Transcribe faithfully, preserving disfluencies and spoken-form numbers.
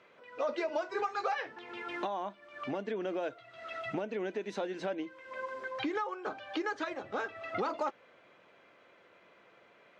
के मन्त्री बन्न गए? अँ मन्त्री हुन गयो। मन्त्री हुन त्यति सजिलो छ नि? किन हुन्न? किन छैन? उहाँ